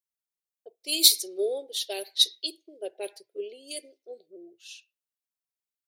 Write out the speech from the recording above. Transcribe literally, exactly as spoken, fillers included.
Op tiisdeitemoarn besoargje se iten by partikulieren oan hûs.